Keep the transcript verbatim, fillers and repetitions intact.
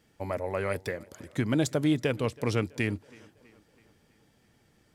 numerolla jo eteenpäin. kymmenestä viiteentoista prosenttiin